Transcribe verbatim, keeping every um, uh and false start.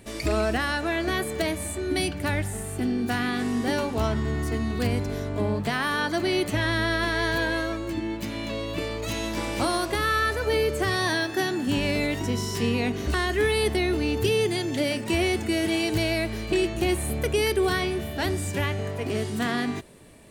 But our last best may curse and ban the wanton wit o' Galloway town. O Galloway town, come here to shear. I'd rather we'd gi'en him the good goody mare. He kissed the good wife and strack the good man.